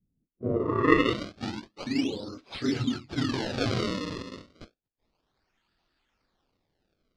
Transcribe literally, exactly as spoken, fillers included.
three hundred